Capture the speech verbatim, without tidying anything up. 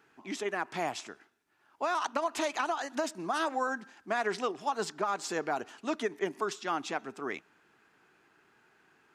You say, now, Pastor. Well, don't take, I don't, listen, my word matters little. What does God say about it? Look in, in First John chapter three.